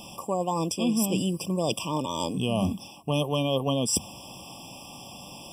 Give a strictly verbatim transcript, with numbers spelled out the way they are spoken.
core volunteers mm-hmm. that you can really count on. Yeah. Mm-hmm. When when I, when I